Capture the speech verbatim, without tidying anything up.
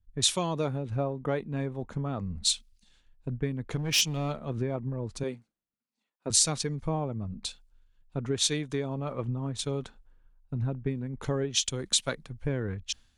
His father had held great naval commands, had been a commissioner of the Admiralty, had sat in Parliament, had received the honour of knighthood, and had been encouraged to expect a peerage.